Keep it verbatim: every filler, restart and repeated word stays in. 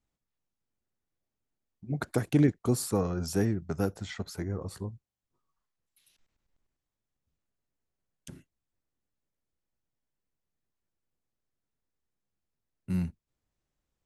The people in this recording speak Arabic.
ممكن تحكي لي القصة ازاي بدأت تشرب سجاير اصلا؟ امم